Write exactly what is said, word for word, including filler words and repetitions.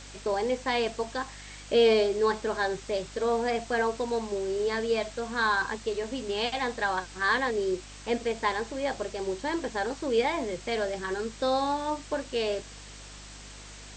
todo en esa época. Eh, nuestros ancestros eh, fueron como muy abiertos a, a que ellos vinieran, trabajaran y empezaran su vida, porque muchos empezaron su vida desde cero, dejaron todo porque